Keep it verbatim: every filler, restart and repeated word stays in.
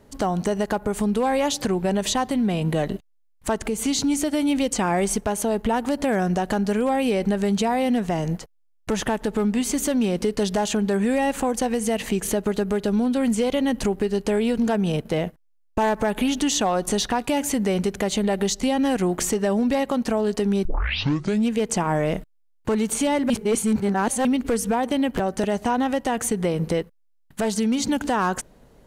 Tonte dhe ka përfunduar jashtë rrugë në fshatin Mengël. Fatkeqësisht njëzet e një vjeçari si pasojë e plagëve të rënda kanë ndërruar jetë në vendngjarje në vend. Për shkak të përmbysjes së mjetit është dashur ndërhyrja e forcave zjarrfikse për të bërë të mundur nxjerrjen e trupit të të riut nga mjeti. Paraprakisht dyshohet se shkaki i aksidentit ka qenë lagështia në rrugë si dhe humbja e kontrollit të mjetit të një vjeçari. Policia e Elbasanit ndjen aksimin për zbardhjen e plotë të rrethanave të aksidentit. Vazhdimisht në këtë aks